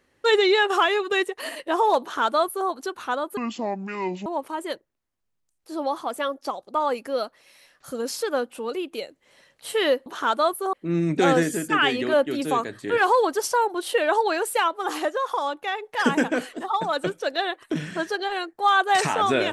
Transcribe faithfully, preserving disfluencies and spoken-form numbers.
对劲，越爬越不对劲。然后我爬到最后，就爬到最上面的时候，我发现，就是我好像找不到一个合适的着力点，去爬到最后，嗯，对对对对对，有有这个感觉。然后我就上不去，然后我又下不来，就好尴尬呀。然后我就整个人，我整个人挂在上面。